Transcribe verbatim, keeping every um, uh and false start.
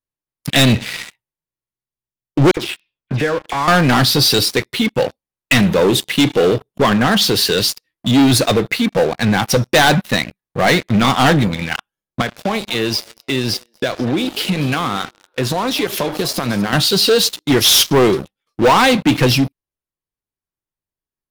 And which there are narcissistic people, and those people who are narcissists use other people, and that's a bad thing, right? I'm not arguing that. My point is, is that we cannot, as long as you're focused on the narcissist, you're screwed. Why? Because you